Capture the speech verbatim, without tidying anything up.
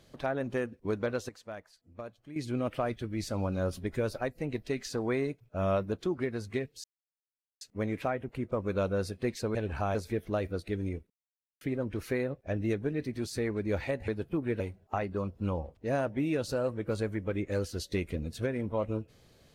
talented with better six packs, but please do not try to be someone else, because I think it takes away uh, the two greatest gifts. When you try to keep up with others, it takes away the highest gift life has given you. Freedom to fail and the ability to say with your head, with the two great I, I don't know. Yeah, be yourself, because everybody else is taken. It's very important.